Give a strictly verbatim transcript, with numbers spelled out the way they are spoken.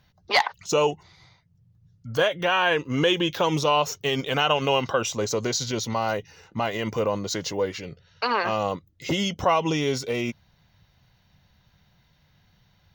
Yeah. So that guy maybe comes off, and, and I don't know him personally, so this is just my my input on the situation. Mm-hmm. Um, he probably is a